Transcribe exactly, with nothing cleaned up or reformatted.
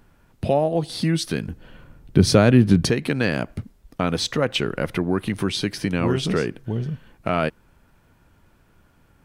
Paul Houston decided to take a nap on a stretcher after working for sixteen hours straight. Where is it? Uh,